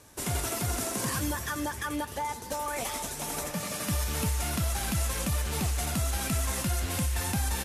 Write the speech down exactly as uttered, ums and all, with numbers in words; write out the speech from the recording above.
I'm a, I'm a, I'm a bad boy.